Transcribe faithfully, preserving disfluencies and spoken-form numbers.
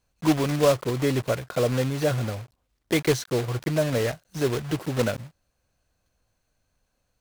गुबुन मुवाखौ डेलिभार खालामनायनि जाहोनाव पेकेजखौ हरफिननांनाया जोबोद दुखु गोनां।